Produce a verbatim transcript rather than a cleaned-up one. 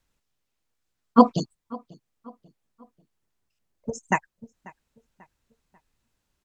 Ok, ok, ok, ok. Exacto, exacto, exacto, exacto.